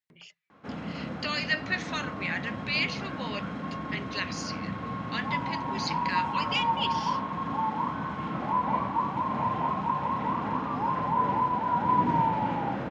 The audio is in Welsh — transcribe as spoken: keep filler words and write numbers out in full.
Doedd y perfformiad yn bell o fod yn glasur, ond y peth pwysicaf oedd ennill.